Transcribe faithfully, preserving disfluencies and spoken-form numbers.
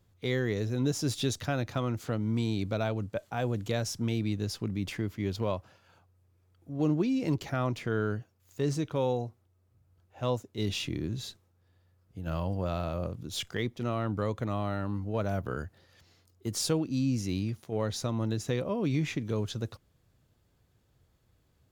areas, and this is just kind of coming from me, but I would I would guess maybe this would be true for you as well. When we encounter physical health issues, you know, uh, scraped an arm, broken arm, whatever, it's so easy for someone to say, oh, you should go to the